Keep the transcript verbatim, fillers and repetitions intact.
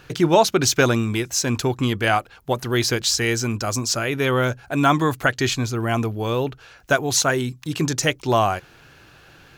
Like, whilst we're dispelling myths and talking about what the research says and doesn't say, there are a number of practitioners around the world that will say you can detect lie.